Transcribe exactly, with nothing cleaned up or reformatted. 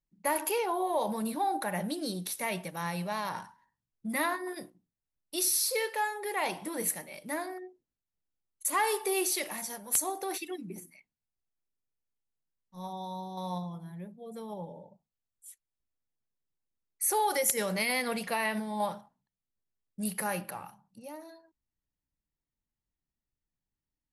だけをもう日本から見に行きたいって場合は、何、一週間ぐらい、どうですかね。なん、最低一週間、あ、じゃあもう相当広いんですね。ああ、なるほど。そうですよね。乗り換えもにかいか。いやー、